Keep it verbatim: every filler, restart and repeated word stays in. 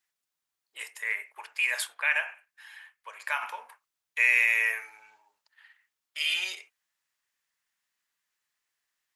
este, curtida su cara por el campo. Eh, y